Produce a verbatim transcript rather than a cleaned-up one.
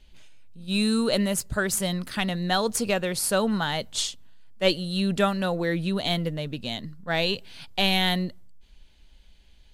you and this person kind of meld together so much that you don't know where you end and they begin, right? And